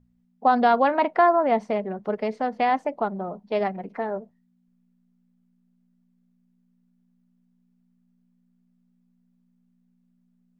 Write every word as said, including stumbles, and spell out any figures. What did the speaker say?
Cuando hago el mercado de hacerlo, porque eso se hace cuando llega al mercado.